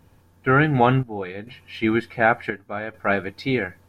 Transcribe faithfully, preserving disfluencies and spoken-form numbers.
During one voyage she was captured by a privateer.